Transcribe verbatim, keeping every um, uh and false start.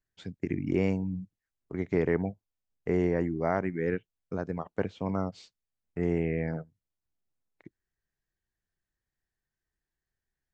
sentir bien, porque queremos eh, ayudar y ver a las demás personas. eh,